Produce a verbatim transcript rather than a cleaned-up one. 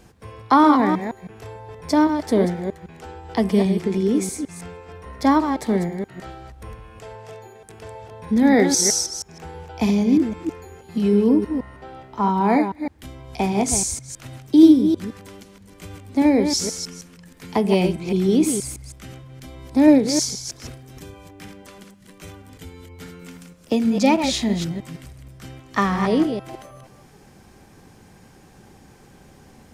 R. Doctor. Again, please. Doctor. Nurse. N. U. R. S. E. Nurse. Again, please. Nurse. Injection. I.